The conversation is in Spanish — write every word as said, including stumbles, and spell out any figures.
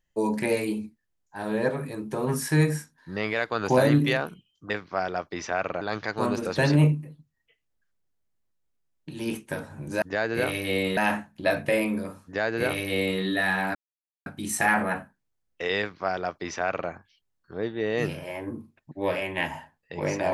Ok, a ver, entonces, Negra cuando está ¿cuál limpia, para la pizarra. Blanca cuando cuando está está sucia. en... Listo, ya, Ya, ya, ya. eh, la, la tengo. Ya, ya, ya. Eh, la pizarra. Epa, la pizarra. Muy bien. Bien, buena, buena. Exacto.